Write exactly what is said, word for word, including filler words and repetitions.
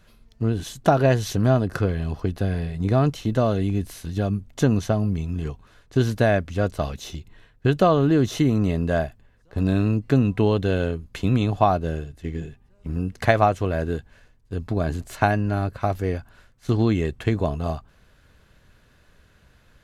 大概是什么样的客人会在你刚刚提到的一个词叫政商名流，这是在比较早期，可是到了六七零年代，可能更多的平民化的这个你们开发出来的，不管是餐啊、咖啡啊，似乎也推广到